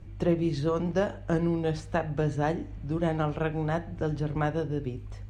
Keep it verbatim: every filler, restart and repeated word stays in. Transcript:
Trebisonda en un estat vassall durant el regnat del germà de David.